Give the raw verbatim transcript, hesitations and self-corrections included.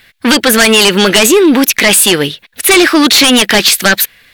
Вы позвонили в магазин «Будь красивой» в целях улучшения качества обслуживания.